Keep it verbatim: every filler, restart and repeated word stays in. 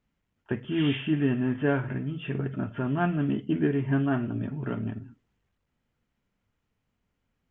Такие усилия нельзя ограничивать национальными или региональными уровнями.